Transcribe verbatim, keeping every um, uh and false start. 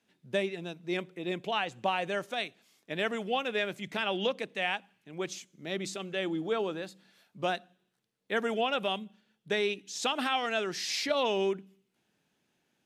They, and the, the, it implies by their faith. And every one of them, if you kind of look at that, in which maybe someday we will with this, but every one of them, they somehow or another showed